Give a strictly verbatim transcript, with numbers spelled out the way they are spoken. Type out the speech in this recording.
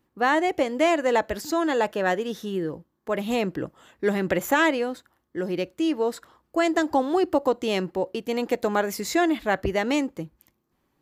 va a depender de la persona a la que va dirigido. Por ejemplo, los empresarios, los directivos, cuentan con muy poco tiempo y tienen que tomar decisiones rápidamente.